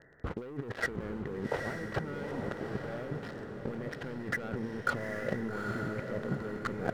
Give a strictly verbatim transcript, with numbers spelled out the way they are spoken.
play this for them during quiet time, or when next time you're driving in the car and you want to give yourself a break from that